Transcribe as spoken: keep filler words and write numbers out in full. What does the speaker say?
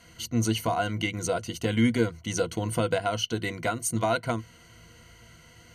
sich vor allem gegenseitig der Lüge. Dieser Tonfall beherrschte den ganzen Wahlkampf.